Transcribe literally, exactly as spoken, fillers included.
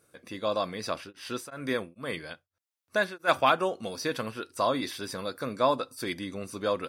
提高到每小时 十三点五美元。但是在华州某些城市早已实行了更高的最低工资标准。